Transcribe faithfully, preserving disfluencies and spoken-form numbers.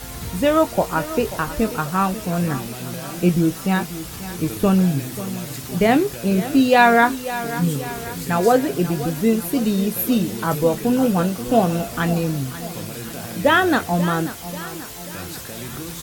zero ko afe apem ahankon na edusia esonu dem in fiara na was e bibizin C D E C abrofo no hon pon anemu Ghana oman